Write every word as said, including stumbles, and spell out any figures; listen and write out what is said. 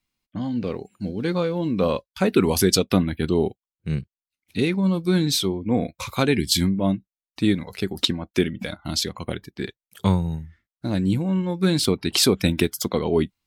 なんだろう。もう俺が読んだ、タイトル忘れちゃったんだけど、うん、英語の文章の書かれる順番っていうのが結構決まってるみたいな話が書かれてて、うん、なんか日本の文章って起承転結とかが多い